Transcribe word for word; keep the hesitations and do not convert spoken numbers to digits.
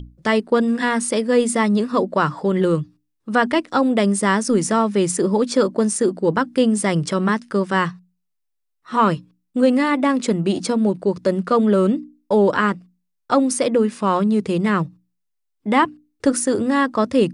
tay quân Nga sẽ gây ra những hậu quả khôn lường. Và cách ông đánh giá rủi ro về sự hỗ trợ quân sự của Bắc Kinh dành cho Moscow. Hỏi, người Nga đang chuẩn bị cho một cuộc tấn công lớn, ồ ạt. Ông sẽ đối phó như thế nào? Đáp, thực sự Nga có thể